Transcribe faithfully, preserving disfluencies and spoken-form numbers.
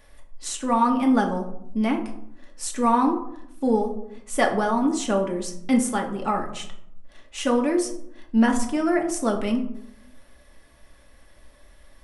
Strong and level neck, strong, full, set well on the shoulders, and slightly arched. Shoulders, muscular and sloping,